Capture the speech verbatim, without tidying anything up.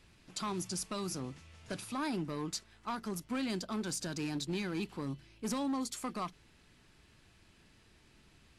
Tom's disposal that Flying Bolt, Arkle's brilliant understudy and near equal, is almost forgotten.